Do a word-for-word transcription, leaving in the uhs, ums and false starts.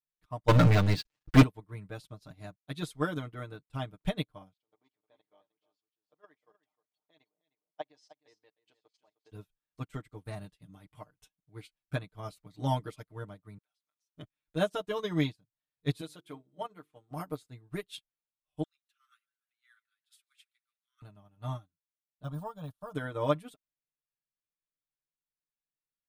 compliment me on these beautiful green vestments I have. I just wear them during the time of Pentecost, the week of Pentecost, which is a very short time. Anyway, I guess I admit just a slight bit of liturgical vanity on my part. I wish Pentecost was longer so I could wear my green vestments. But that's not the only reason. It's just such a wonderful, marvelously rich, holy time of the year that I just wish it could go on and on and on. Now, before going any further, though, I just